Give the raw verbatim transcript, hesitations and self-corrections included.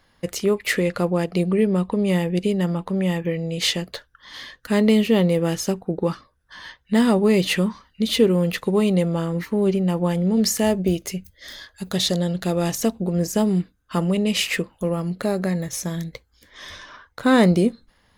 ahagati y'obucweka bwa diguri makumi abiri na makumi abiri n'ishatu kandi enjura neebaasa kugwa. N'ahabw'ekyo ni kirungi kuba oine manvuuri na bwanyima omu sabiiti akashana nikabaasa kugumizamu hamwe n'eshushu orwa mukaaga na sande. Kandi